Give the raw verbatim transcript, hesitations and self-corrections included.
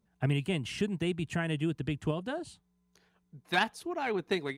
I mean, again, shouldn't they be trying to do what the Big twelve does? That's what I would think. Like,